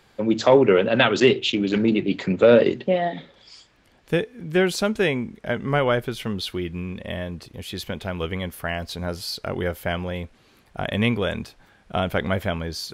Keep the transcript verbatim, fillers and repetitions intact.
and we told her, and, and that was it. She was immediately converted. Yeah. The, there's something, uh, my wife is from Sweden, and you know, she spent time living in France, and has, uh, we have family uh, in England. Uh, in fact, my family's